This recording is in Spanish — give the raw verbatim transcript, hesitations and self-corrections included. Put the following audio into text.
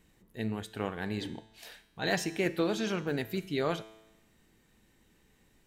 en nuestro organismo, ¿vale? Así que todos esos beneficios